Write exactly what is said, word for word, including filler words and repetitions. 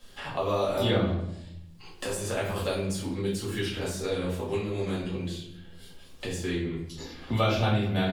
Aber ähm, ja. das ist einfach dann zu, mit zu viel Stress äh, verbunden im Moment und deswegen. Und wahrscheinlich merkt